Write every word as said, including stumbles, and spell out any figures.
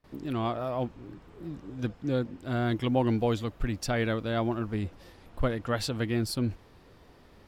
you know, I, I, the, the uh, Glamorgan boys look pretty tired out there. I wanted to be quite aggressive against them.